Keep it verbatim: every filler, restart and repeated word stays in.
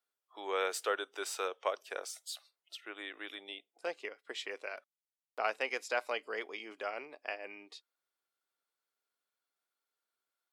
who uh, started this uh, podcast. It's, it's really, really neat. Thank you. Appreciate that. I think it's definitely great what you've done, and